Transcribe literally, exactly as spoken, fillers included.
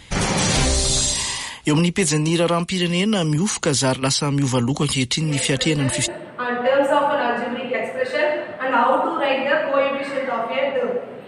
Eo amin'ny pejany raharaham-pirenena miofoka zary lasa miova loko ankehitriny ny fiatrehana ny fif-